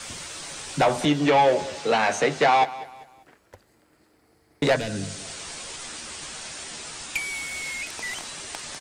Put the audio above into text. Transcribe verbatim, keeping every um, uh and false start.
Đậu phim vô là sẽ cho gia đình